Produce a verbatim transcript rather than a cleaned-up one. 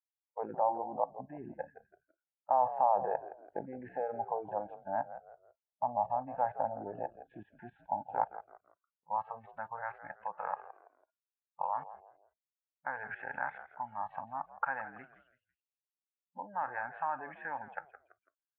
Böyle dallı budaklı değil de daha sade. İşte bilgisayarımı koyacağım üstüne. Ondan sonra birkaç tane böyle süs püs olacak. Masanın üstüne koyarsın ya, fotoğraf falan. Öyle bir şeyler. Ondan sonra kalemlik. Bunlar yani sade bir şey olacak.